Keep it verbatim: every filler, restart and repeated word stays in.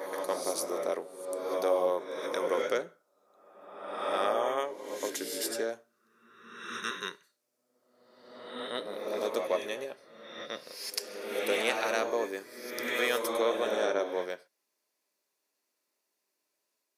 kompas dotarł do Europy, a oczywiście no dokładnie nie. To nie Arabowie. Wyjątkowo nie Arabowie.